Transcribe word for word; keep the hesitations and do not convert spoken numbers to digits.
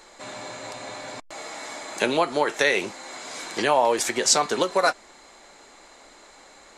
And one more thing, you know, I always forget something. Look what I